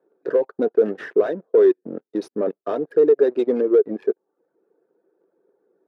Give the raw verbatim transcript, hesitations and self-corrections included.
trockneten Schleimhäuten ist man anfälliger gegenüber Infektionen.